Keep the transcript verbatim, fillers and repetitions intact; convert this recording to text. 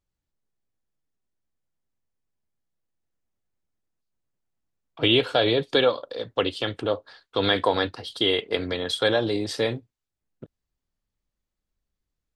Oye, Javier, pero eh, por ejemplo, tú me comentas que en Venezuela le dicen